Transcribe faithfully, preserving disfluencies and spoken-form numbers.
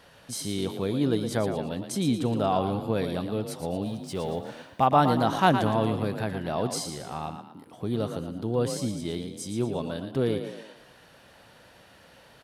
一起回忆了一下我们记忆中的奥运会。杨哥从一九八八年的汉城奥运会开始聊起啊，回忆了很多细节，以及我们对